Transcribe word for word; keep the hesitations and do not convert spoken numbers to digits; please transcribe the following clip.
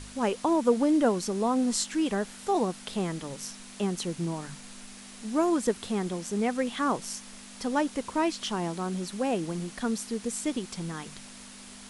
"Why, all the windows along the street are full of candles," answered Nora. "Rows of candles in every house, to light the Christ child on his way when he comes through the city tonight."